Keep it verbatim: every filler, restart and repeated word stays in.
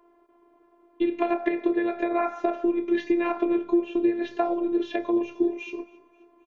Il parapetto della terrazza fu ripristinato nel corso dei restauri del secolo scorso.